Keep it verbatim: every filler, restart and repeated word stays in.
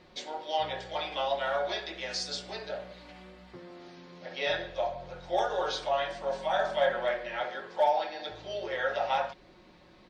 We're blowing a twenty mile an hour wind against this window. Again, the, the corridor is fine for a firefighter right now. You're crawling in the cool air, the hot